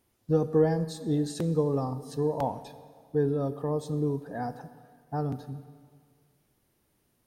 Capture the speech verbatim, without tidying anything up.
The branch is single-line throughout, with a crossing loop at Allenton.